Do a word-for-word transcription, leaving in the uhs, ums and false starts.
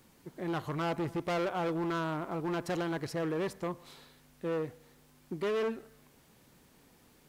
en la jornada principal alguna, alguna charla en la que se hable de esto. Eh, Gödel